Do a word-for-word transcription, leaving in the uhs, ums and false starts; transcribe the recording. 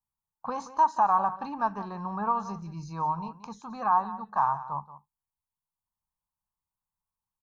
Questa sarà la prima delle numerose divisioni che subirà il ducato.